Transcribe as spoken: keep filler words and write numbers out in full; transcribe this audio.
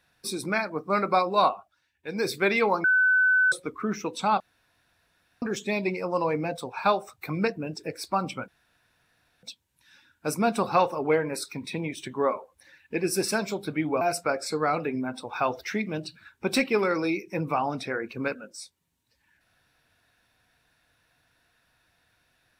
This is Matt with Learn About Law. In this video, I'm going to discuss the crucial topic, understanding Illinois mental health commitment expungement. As mental health awareness continues to grow, it is essential to be well aspects surrounding mental health treatment, particularly involuntary commitments.